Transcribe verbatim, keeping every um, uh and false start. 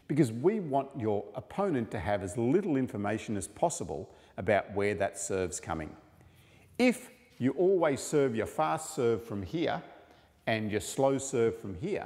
because we want your opponent to have as little information as possible about where that serve's coming. If you always serve your fast serve from here and your slow serve from here,